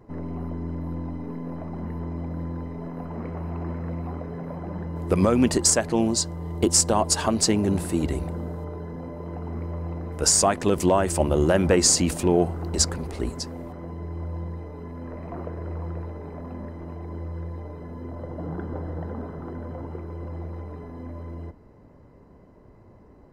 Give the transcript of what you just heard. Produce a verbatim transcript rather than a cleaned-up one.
The moment it settles, it starts hunting and feeding. The cycle of life on the Lembe seafloor is complete.